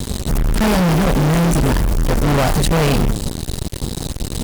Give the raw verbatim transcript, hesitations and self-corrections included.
ถ้ายังมีทั้งหมดนี้จริงๆอ่ะเดี๋ยวดูว่าจะช่วย